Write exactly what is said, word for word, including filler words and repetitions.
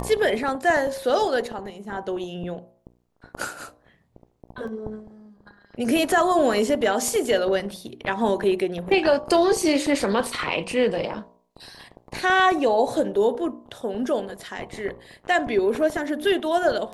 基本上在所有的场景下都应用。嗯，你可以再问我一些比较细节的问题，然后我可以跟你回答。这个东西是什么材质的呀？它有很多不同种的材质，但比如说像是最多的的话。